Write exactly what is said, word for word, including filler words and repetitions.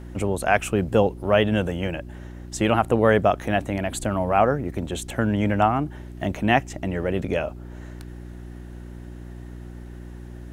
module is actually built right into the unit. So you don't have to worry about connecting an external router. You can just turn the unit on and connect, and you're ready to go.